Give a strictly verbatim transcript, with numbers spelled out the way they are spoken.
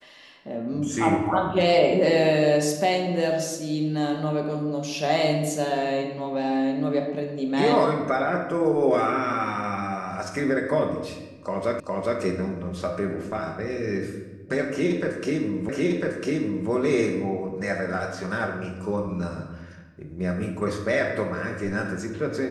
Ehm, Sì, a- anche eh, spendersi in nuove conoscenze, in nuove- in nuovi io apprendimenti. ho imparato a, a scrivere codici, cosa che non, non sapevo fare. Perché? Perché, perché? Perché volevo, nel relazionarmi con il mio amico esperto, ma anche in altre situazioni,